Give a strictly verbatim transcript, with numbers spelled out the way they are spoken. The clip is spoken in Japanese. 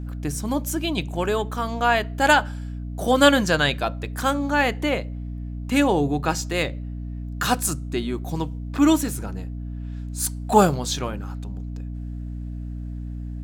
くて、その次にこれを考えたらこうなるんじゃないかって考えて手を動かして勝つっていうこのプロセスがね、すっごい面白いなと思って。